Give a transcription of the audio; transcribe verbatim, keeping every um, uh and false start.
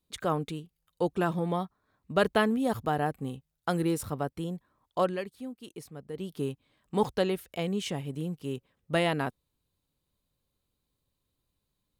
کاؤنٹی، اوکلاہوما برطانوی اخبارات نے انگریز خواتین اور لڑکیوں کی عصمت دری کے مختلف عینی شاہدین کے بیانات